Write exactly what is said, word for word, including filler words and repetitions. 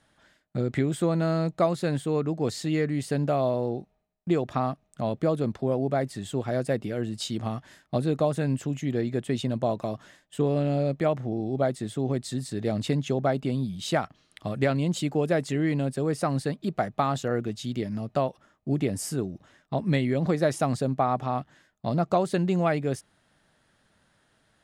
呃，比如说呢，高盛说，如果失业率升到 百分之六、哦、标准普尔五百指数还要再跌 百分之二十七、哦、这是高盛出具的一个最新的报告，说呢，标普五百指数会直指两千九百点以下，好、哦，两年期国债殖利率呢则会上升一百八十二个基点、哦、到 五点四五、哦、美元会再上升 百分之八、哦、那高盛另外一个